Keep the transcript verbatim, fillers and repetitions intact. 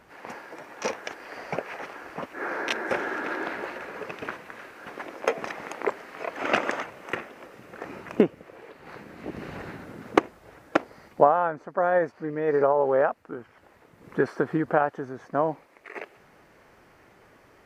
Wow, I'm surprised we made it all the way up with just a few patches of snow.